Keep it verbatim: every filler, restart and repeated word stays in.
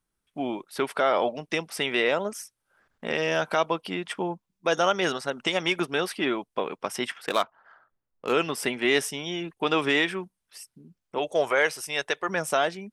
Tipo, se eu ficar algum tempo sem ver elas, é, acaba que, tipo, vai dar na mesma, sabe? Tem amigos meus que eu, pa- eu passei, tipo, sei lá, anos sem ver, assim, e quando eu vejo, ou converso, assim, até por mensagem,